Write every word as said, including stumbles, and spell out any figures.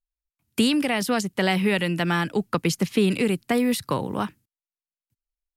Team Green suosittelee hyödyntämään ukko piste fiin yrittäjyyskoulua.